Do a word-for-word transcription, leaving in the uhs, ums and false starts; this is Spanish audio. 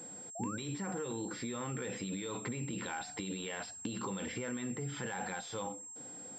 Dicha producción recibió críticas tibias y comercialmente fracasó.